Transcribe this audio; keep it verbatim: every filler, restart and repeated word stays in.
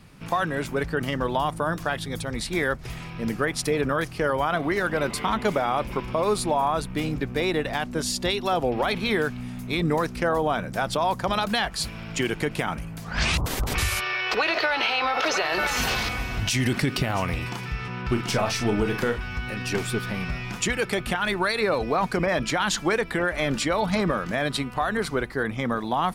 Partners, Whitaker and Hamer Law Firm, practicing attorneys here in the great state of North Carolina. We are going to talk about proposed laws being debated at the state level right here in North Carolina. That's all coming up next. Judica County. Whitaker and Hamer presents Judica County with Joshua Whitaker and Joseph Hamer. Judica County Radio, welcome in. Josh Whitaker and Joe Hamer, managing partners, Whitaker and Hamer Law